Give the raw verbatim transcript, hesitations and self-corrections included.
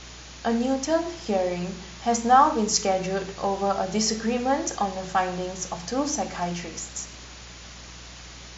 A Newton hearing has now been scheduled over a disagreement on the findings of two psychiatrists.